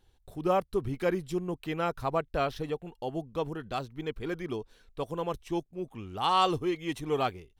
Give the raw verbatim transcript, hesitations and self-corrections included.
ক্ষুধার্ত ভিখারীর জন্য কেনা খাবারটা সে যখন অবজ্ঞাভরে ডাস্টবিনে ফেলে দিল, তখন আমার চোখ মুখ লাল হয়ে গিয়েছিল রাগে।